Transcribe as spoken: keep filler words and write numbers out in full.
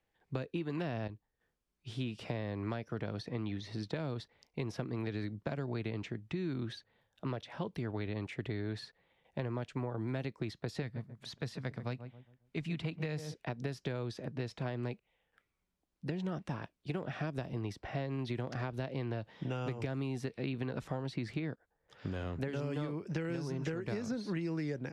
But even then, he can microdose and use his dose in something that is a better way to introduce, a much healthier way to introduce, and a much more medically specific, specific of like, if you take this at this dose at this time, like, there's not that. You don't have that in these pens. You don't have that in the, no. the gummies, even at the pharmacies here. No, there's no, no you, there is no there isn't really an